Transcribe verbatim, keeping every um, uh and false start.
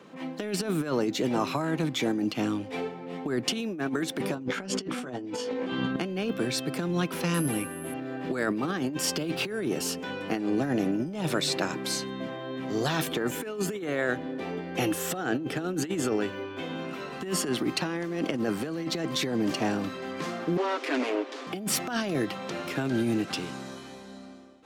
There's a village in the heart of Germantown where team members become trusted friends and neighbors become like family, where minds stay curious and learning never stops. Laughter fills the air and fun comes easily. This is retirement in the village at Germantown. Welcoming, inspired community.